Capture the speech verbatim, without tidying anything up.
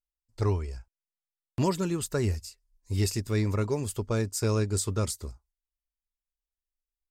Троя. Можно ли устоять, если твоим врагом выступает целое государство?